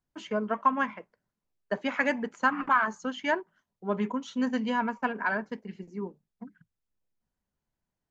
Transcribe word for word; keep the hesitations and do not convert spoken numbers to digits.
السوشيال رقم واحد، ده في حاجات بتسمّع على السوشيال وما بيكونش نزل ليها مثلًا إعلانات في التلفزيون.